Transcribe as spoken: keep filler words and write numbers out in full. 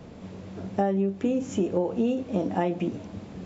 L U P, C O E, and I B.